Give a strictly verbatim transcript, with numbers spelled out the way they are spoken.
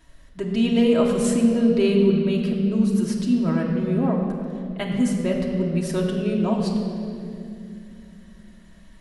The delay of a single day would make him lose the steamer at New York, and his bet would be certainly lost.